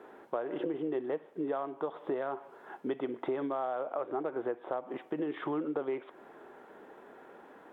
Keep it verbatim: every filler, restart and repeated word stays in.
weil ich mich in den letzten Jahren doch sehr mit dem Thema auseinandergesetzt habe. Ich bin in Schulen unterwegs.